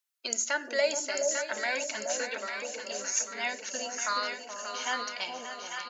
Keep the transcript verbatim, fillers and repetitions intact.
In some places, American food is generically called hand egg.